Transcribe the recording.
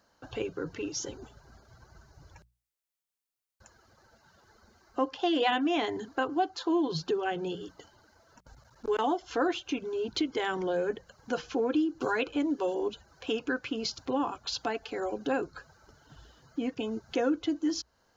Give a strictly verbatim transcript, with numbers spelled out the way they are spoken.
paper piecing. Okay, I'm in, but what tools do I need? Well, first you need to download the forty Bright and Bold Paper Pieced Blocks by Carol Doak. You can go to this